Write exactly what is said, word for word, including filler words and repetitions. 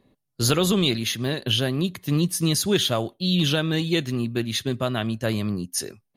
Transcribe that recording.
"Zrozumieliśmy, że nikt nic nie słyszał i że my jedni byliśmy panami tajemnicy."